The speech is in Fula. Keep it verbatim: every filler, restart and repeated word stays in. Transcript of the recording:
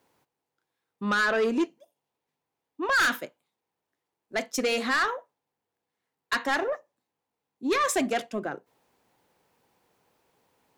maaroye liɗɗi, maafe, laccire haaw, akarla, yaasa gertogal.